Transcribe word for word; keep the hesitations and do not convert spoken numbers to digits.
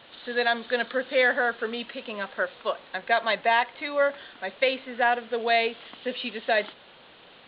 so that I'm going to prepare her for me picking up her foot. I've got my back to her, my face is out of the way, so if she decides